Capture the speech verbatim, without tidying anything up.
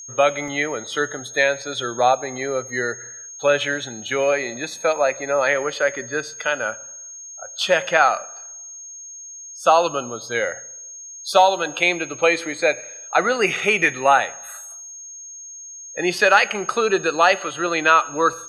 bugging you and circumstances are robbing you of your pleasures and joy, and you just felt like, you know, I wish I could just kind of uh, check out. Solomon was there. Solomon came to the place where he said, I really hated life. And he said, I concluded that life was really not worth